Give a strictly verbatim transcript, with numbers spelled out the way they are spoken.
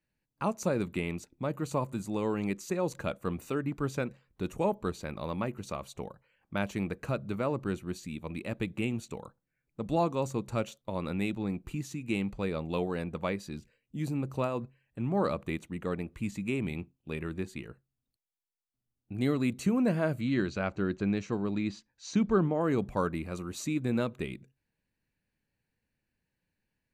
Outside of games, Microsoft is lowering its sales cut from thirty percent to twelve percent on the Microsoft Store, matching the cut developers receive on the Epic Games Store. The blog also touched on enabling P C gameplay on lower-end devices using the cloud and more updates regarding P C gaming later this year. Nearly two and a half years after its initial release, Super Mario Party has received an update.